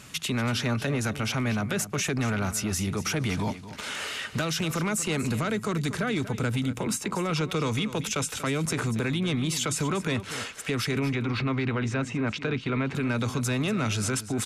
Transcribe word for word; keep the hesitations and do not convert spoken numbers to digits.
Na naszej antenie zapraszamy na bezpośrednią relację z jego przebiegu. Dalsze informacje. Dwa rekordy kraju poprawili polscy kolarze torowi podczas trwających w Berlinie Mistrzostw Europy. W pierwszej rundzie drużynowej rywalizacji na cztery kilometry na dochodzenie nasz zespół